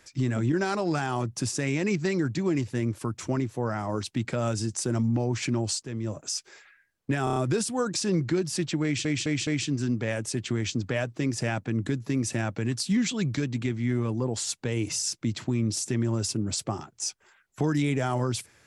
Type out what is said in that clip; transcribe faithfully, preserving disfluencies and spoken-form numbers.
You know, you're not allowed to say anything or do anything for twenty-four hours because it's an emotional stimulus. Now, this works in good situations and bad situations. Bad things happen, good things happen. It's usually good to give you a little space between stimulus and response. forty-eight hours,